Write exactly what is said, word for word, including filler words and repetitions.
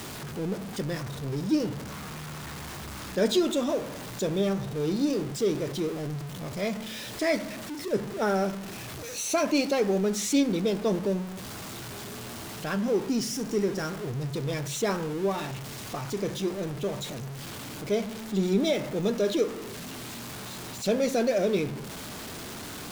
我们怎么样回应？得救之后怎么样回应这个救恩 ？OK， 在呃，上帝在我们心里面动工，然后第四、第六章我们怎么样向外把这个救恩做成 ？OK， 里面我们得救，成为神的儿女。